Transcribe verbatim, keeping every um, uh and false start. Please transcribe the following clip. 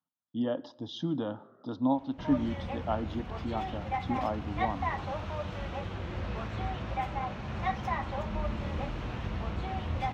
Yet the Suda does not attribute the Aegyptiaca to either one.